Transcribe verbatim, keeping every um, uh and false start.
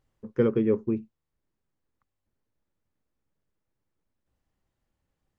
que lo que yo fui.